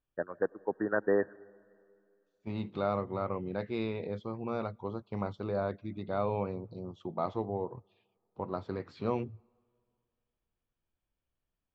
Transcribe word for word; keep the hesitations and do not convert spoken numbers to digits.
Ya no sé tú qué opinas de eso. Sí, claro, claro. Mira que eso es una de las cosas que más se le ha criticado en, en su paso por, por la selección.